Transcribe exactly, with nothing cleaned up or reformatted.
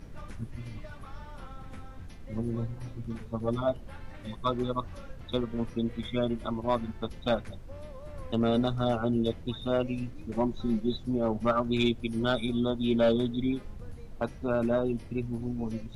الفضلات القذرة سبب في انتشار الأمراض الفتاكة، كما نهى عن الاغتسال بغمس الجسم أو بعضه في الماء الذي لا يجري حتى لا يكرهه.